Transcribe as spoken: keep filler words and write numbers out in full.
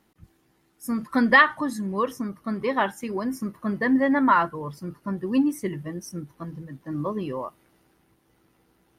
Ṣenṭqen-d aɛeqqa-uzemmur, ṣenṭqen-d iɣersiwen, ṣenṭqen-d amdan ameɛduṛ, ṣenṭqen-d win iselben, ṣenṭqen-d medden leḍyur.